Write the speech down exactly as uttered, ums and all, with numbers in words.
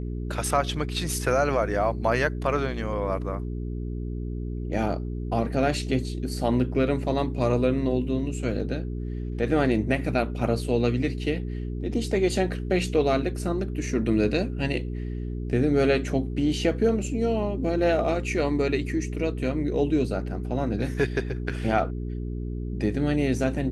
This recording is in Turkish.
Kasa açmak için siteler var ya. Manyak para dönüyor oralarda. Ya arkadaş geç sandıkların falan paralarının olduğunu söyledi. Dedim hani ne kadar parası olabilir ki? Dedi işte geçen kırk beş dolarlık sandık düşürdüm dedi. Hani dedim böyle çok bir iş yapıyor musun? Yo böyle açıyorum böyle iki üç tur atıyorum oluyor zaten falan dedi. Ya dedim hani zaten